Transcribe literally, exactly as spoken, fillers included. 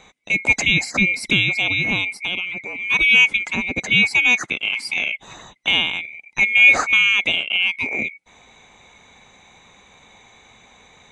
It's a tasty stage that we host that I will many of you come to taste some experience and a nice holiday.